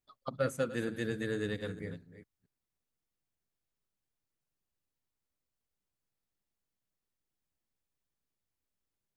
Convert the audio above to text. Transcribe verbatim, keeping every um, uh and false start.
अब ऐसा धीरे धीरे धीरे धीरे करके।